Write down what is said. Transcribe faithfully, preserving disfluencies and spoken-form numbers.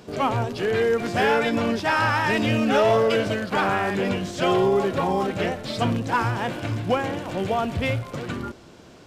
Sally moonshine, you know it's a crime, and you're surely gonna get some time. Well, one pick